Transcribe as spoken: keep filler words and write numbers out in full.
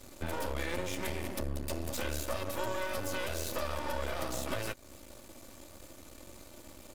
Neuwierz mi, cesta twoja, cesta moja, sme